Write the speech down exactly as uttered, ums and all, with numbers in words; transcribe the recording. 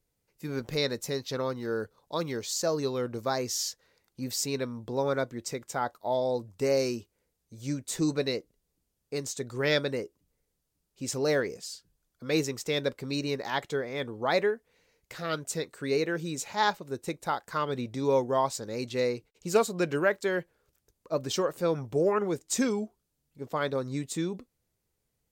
if you've been paying attention on your on your cellular device, you've seen him blowing up your TikTok all day, YouTubing it, Instagramming it. He's hilarious. Amazing stand-up comedian, actor, and writer. Content creator. He's half of the TikTok comedy duo Ross and A J. He's also the director of the short film Born with Two. You can find on YouTube.